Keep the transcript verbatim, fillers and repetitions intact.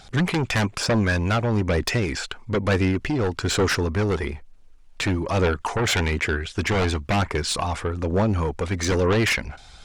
Drinking tempts some men not only by taste, but by the appeal to social ability. To other coarser natures, the joys of Bacchus offer the one hope of exhilaration.